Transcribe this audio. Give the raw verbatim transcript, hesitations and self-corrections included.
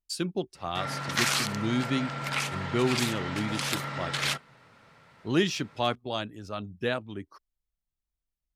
simple tasks to get you moving and building a leadership pipeline. A leadership pipeline is undoubtedly